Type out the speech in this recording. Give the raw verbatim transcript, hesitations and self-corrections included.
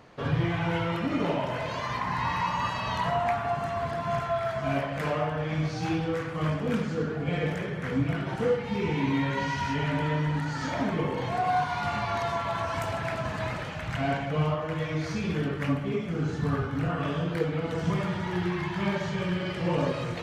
From Windsor, Connecticut, number thirteen is Shannon Samuel. At guard, a senior from Gaithersburg, Maryland, number twenty-three, Preston McCoy.